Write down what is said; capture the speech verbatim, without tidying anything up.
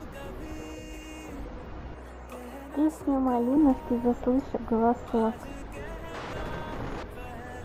Песня Малиновки «Заслыша голосок».